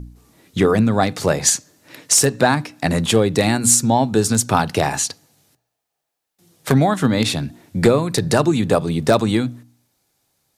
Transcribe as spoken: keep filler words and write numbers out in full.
You're in the right place. Sit back and enjoy Dan's Small Business Podcast. For more information, go to w w w